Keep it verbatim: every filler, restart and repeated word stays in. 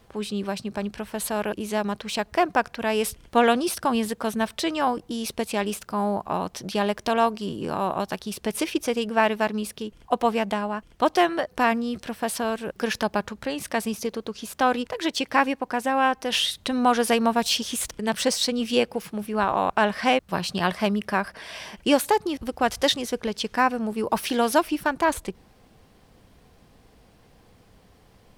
Później właśnie pani profesor Iza Matusiak-Kępa, która jest polonistką, językoznawczynią i specjalistką od dialektologii i o, o takiej specyfice tej gwary warmińskiej opowiadała. Potem pani profesor Krysztopa Czupryńska z Instytutu Historii także ciekawie pokazała też, czym może zajmować się hist- na przestrzeni wieków. Mówiła o alchemii, właśnie alchemikach. I ostatni wykład też niezwykle ciekawy, mówił o filozofii fantastyki.